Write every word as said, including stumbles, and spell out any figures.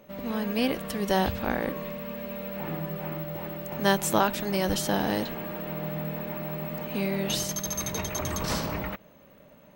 Well, I made it through that part. That's locked from the other side. Here's...